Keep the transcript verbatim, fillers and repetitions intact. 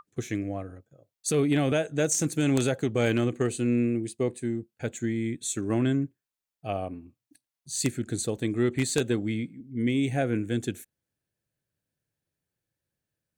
pushing water uphill. So, you know, that, that sentiment was echoed by another person we spoke to, Petri Suronen, um, Seafood Consulting Group. He said that we may have invented